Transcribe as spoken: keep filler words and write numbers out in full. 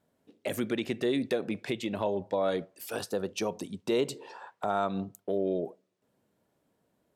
everybody could do. Don't be pigeonholed by the first ever job that you did, um, or